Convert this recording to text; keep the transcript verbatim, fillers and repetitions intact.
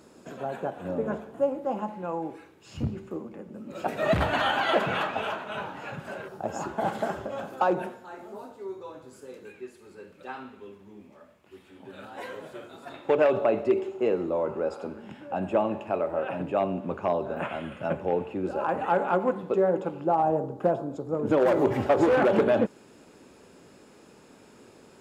like that, no. Because they, they had no seafood in them. I see. I, I thought you were going to say that this was a damnable rumour, which you denied. Put out by Dick Hill, Lord rest him, and John Kelleher, and John McColgan, and, and Paul Cusack. I, I, I wouldn't but, dare to lie in the presence of those. No, people. I wouldn't. I wouldn't recommend.